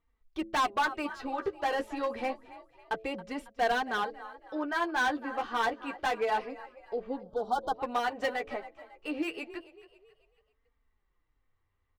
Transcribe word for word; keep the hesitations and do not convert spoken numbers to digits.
ਕਿਤਾਬਾਂ 'ਤੇ ਛੋਟ ਤਰਸਯੋਗ ਹੈ ਅਤੇ ਜਿਸ ਤਰ੍ਹਾਂ ਨਾਲ ਉਨ੍ਹਾਂ ਨਾਲ ਵਿਵਹਾਰ ਕੀਤਾ ਗਿਆ ਹੈ ਉਹ ਬਹੁਤ ਅਪਮਾਨਜਨਕ ਹੈ। ਇਹ ਇੱਕ